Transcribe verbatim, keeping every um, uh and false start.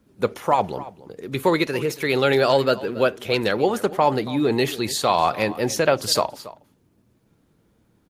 the problem? Before we get to the history and learning all about the, what came there, what was the problem that you initially saw and, and set out to solve?